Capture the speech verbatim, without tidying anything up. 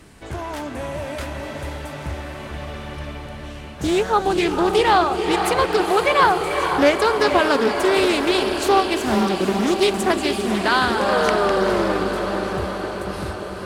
이 하모니를 못 잃어! 위치만큼 못 잃어! 레전드 발라드 트윌림이 추억의 사 인적으로 육 위 차지했습니다.